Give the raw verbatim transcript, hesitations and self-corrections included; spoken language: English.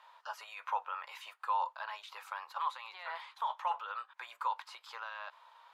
That's a you problem if you've got an age difference. I'm not saying it's, yeah. it's not a problem, but you've got a particular